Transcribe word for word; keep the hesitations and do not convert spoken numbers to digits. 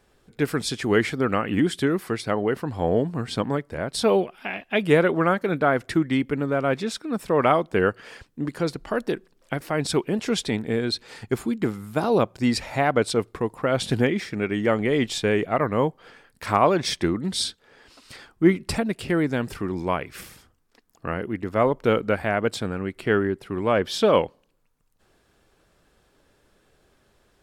different situation they're not used to, first time away from home or something like that. So I, I get it. We're not going to dive too deep into that. I'm just going to throw it out there because the part that I find so interesting is if we develop these habits of procrastination at a young age, say, I don't know, college students, we tend to carry them through life, right? We develop the, the habits and then we carry it through life. So